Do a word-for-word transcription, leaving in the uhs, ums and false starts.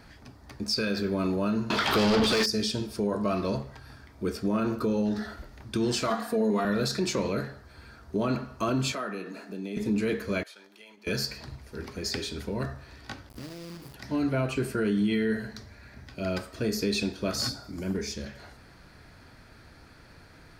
It says we won one gold PlayStation four bundle with one gold DualShock four wireless controller, one Uncharted, the Nathan Drake Collection game disc for PlayStation four, and one voucher for a year of PlayStation Plus membership.